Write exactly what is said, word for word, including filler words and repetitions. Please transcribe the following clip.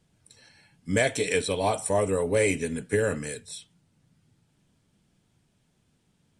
Mecca is a lot farther away than the pyramids.